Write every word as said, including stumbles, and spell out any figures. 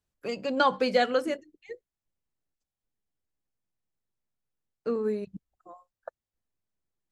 Eh, No, pillar los siete pies. Uy, no.